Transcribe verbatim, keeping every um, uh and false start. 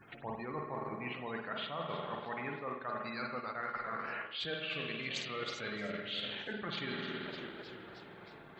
Respondió el oportunismo de Casado, proponiendo al candidato naranja ser su ministro de Exteriores. El presidente